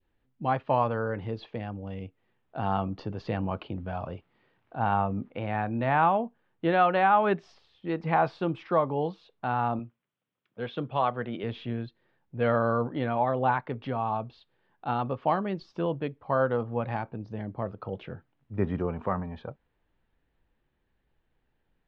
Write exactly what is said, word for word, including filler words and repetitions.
my father and his family um, to the San Joaquin Valley. Um, and now, you know, now it's it has some struggles. Um, there's some poverty issues. There are, you know, our lack of jobs. Uh, but farming is still a big part of what happens there and part of the culture. Did you do any farming yourself?